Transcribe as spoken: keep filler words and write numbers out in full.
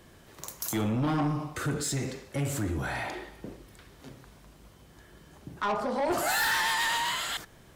Your mum puts it everywhere. Alcohol?